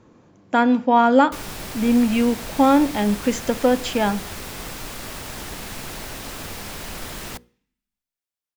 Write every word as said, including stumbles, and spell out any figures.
Tan Hwa Luck, Lim Yew Kuan and Christopher Chia.